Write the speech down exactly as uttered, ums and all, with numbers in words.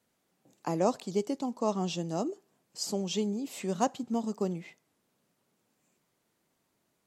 Alors qu'il était encore un jeune homme, son génie fut rapidement reconnu.